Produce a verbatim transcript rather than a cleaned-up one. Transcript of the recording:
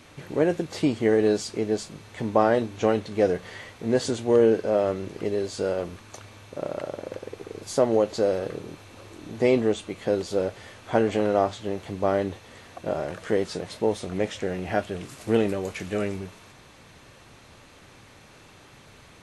Right at the T here, it is it is combined, joined together, and this is where um, it is uh, uh, somewhat uh, dangerous, because uh, hydrogen and oxygen combined uh, creates an explosive mixture, and you have to really know what you're doing